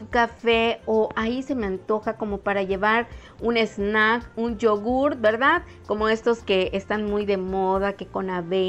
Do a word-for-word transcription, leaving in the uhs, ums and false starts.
café o ahí se me antoja como para llevar un snack, un yogur, ¿verdad? Como estos que están muy de moda, que con avena